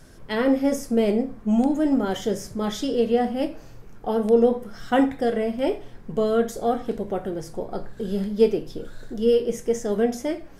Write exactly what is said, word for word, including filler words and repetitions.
and his men move in marshes. Marshy area है और वो लोग हंट कर रहे हैं बर्ड्स और हिपोपोटामस को। ये ये देखिए, ये इसके सर्वेंट्स हैं